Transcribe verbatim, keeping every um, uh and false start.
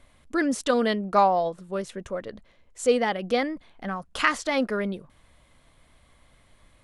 "Brimstone and gall," the voice retorted. "Say that again, and I'll cast anchor in you."